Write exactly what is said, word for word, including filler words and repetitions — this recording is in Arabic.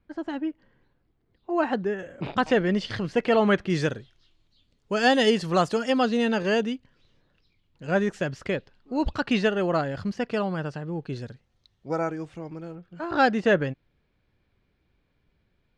اصاحبي واحد بقى تابعني شي خمسة كيلومتر كيجري وانا عييت في بلاصتو. ايماجيني انا غادي غادي ديك الساعه بسكيت وبقى كيجري ورايا خمسة كيلومتر صاحبي هو كيجري ورا ريو فروم انا اه غادي تابعني.